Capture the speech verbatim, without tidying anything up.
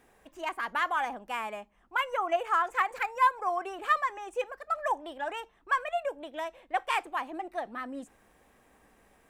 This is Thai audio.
วิทยาศาสตร์บ้าบออะไรของแกเลยมันอยู่ในท้องฉันฉันย่อมรู้ดีถ้ามันมีชีวิตมันก็ต้องดุกดิกแล้วดิมันไม่ได้ดุกดิกเลยแล้วแกจะปล่อยให้มันเกิดมามี